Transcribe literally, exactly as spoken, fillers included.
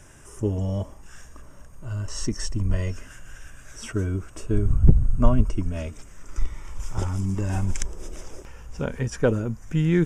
for uh, sixty meg through to ninety meg, and um, so it's got a beautiful